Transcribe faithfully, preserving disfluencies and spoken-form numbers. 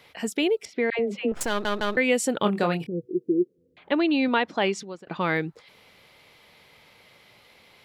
has been experiencing some serious and ongoing health issues, and we knew my place was at home.